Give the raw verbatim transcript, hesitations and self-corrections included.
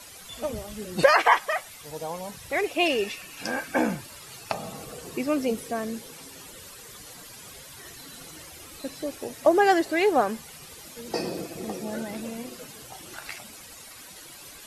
Hold that one on? They're in a cage. These ones need sun. That's so cool. Oh my god, there's three of them. There's one right here.